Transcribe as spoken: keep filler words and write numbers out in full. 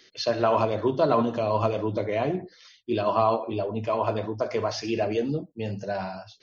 Esa es la hoja de ruta, la única hoja de ruta que hay y la, hoja, y la única hoja de ruta que va a seguir habiendo mientras,